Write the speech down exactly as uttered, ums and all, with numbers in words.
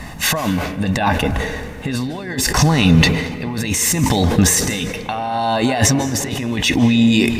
From the docket. His lawyers claimed it was a simple mistake. Uh, yeah, a simple mistake in which we